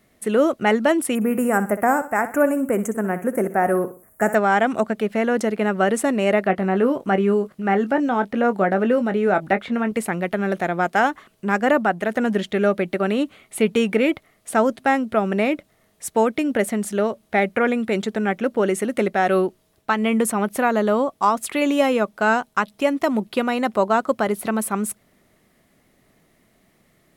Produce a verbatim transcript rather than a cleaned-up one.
పోలీసులు Melbourne CBD అంతటా patrolling పెంచుతున్నట్లు తెలిపారు. గత వారం ఒక కెఫేలో జరిగిన వరుస నేర ఘటనలు మరియు మెల్బర్న్ నార్త్లో గొడవలు మరియు అబ్డక్షన్ వంటి సంఘటనల తర్వాత నగర భద్రతను దృష్టిలో పెట్టుకుని city grid, south bank ప్రామెనేడ్, sporting ప్రెసెన్స్లో patrolling పెంచుతున్నట్లు పోలీసులు తెలిపారు. పన్నెండు సంవత్సరాలలో ఆస్ట్రేలియా యొక్క అత్యంత ముఖ్యమైన పొగాకు పరిశ్రమ సంస్థ